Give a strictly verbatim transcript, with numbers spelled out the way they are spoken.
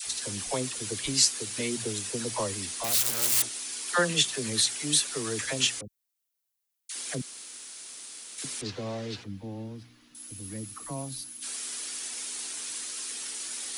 and point to the piece that made those dinner parties possible, furnished an excuse for retrenchment. And the stars and balls of the Red Cross